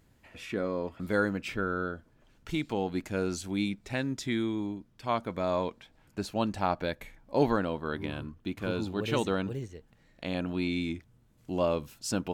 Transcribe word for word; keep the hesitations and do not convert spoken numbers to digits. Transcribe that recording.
show very mature people because we tend to talk about this one topic over and over again because Ooh, we're what children. Is what is it? And we love simple